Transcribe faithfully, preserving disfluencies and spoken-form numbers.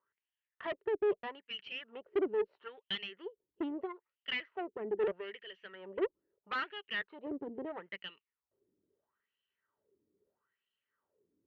ఖట్పతి అని పిలిచే mixed veg strew అనేది హిందూ క్రైస్తవ పండుగల వేడుకల సమయంలో బాగా ప్రాచుర్యం పొందిన వంటకం.